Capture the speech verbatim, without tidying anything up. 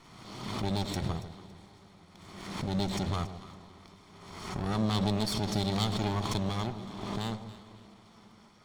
بالاتفاق بالاتفاق. وأما بالنسبة لآخر وقت المغرب